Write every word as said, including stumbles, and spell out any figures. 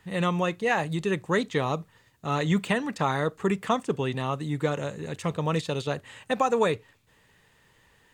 And I'm like, yeah, you did a great job. Uh, you can retire pretty comfortably now that you got a, a chunk of money set aside. And by the way,